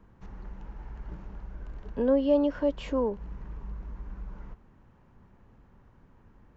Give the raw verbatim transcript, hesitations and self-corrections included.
ну я не хочу